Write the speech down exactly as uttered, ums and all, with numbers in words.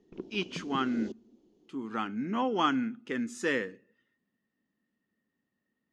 each one to run. No one can say